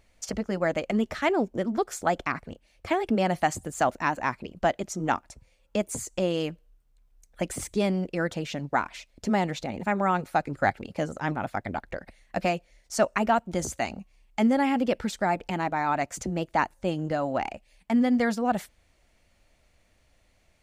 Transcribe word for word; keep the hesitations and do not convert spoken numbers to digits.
It's typically where they, and they kind of, it looks like acne, kind of like manifests itself as acne, but it's not. It's a like skin irritation rash, to my understanding. If I'm wrong, fucking correct me, because I'm not a fucking doctor. Okay. So I got this thing, and then I had to get prescribed antibiotics to make that thing go away. And then there's a lot of